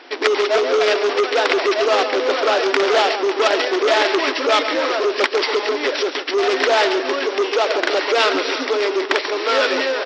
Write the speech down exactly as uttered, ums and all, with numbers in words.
Это правильный ряд, бывает реальный краб. Просто то, что мы сейчас нелегально, почему завтра ногами, со своими пацанами.